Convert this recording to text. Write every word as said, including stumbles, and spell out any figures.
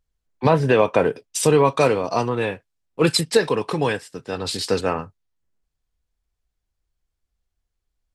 マジでわかる。それわかるわ。あのね、俺ちっちゃい頃雲やってたって話したじゃん。